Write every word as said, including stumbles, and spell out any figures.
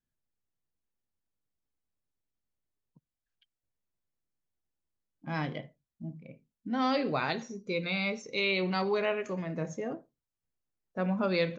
Ah, ya. Ok. No, igual, si tienes eh, una buena recomendación, estamos abiertos.